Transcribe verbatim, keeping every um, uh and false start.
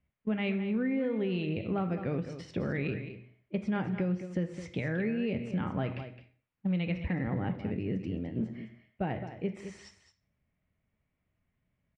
when I really love a ghost story, it's not ghosts as scary. It's not like, I mean, I guess Paranormal Activity is demons, but it's